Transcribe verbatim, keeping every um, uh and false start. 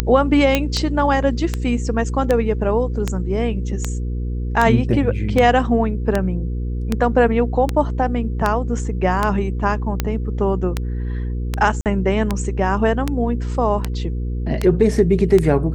o ambiente não era difícil, mas quando eu ia para outros ambientes, aí que, que era ruim para mim. Então, para mim, o comportamental do cigarro e estar com o tempo todo acendendo um cigarro era muito forte. É, eu percebi que teve algo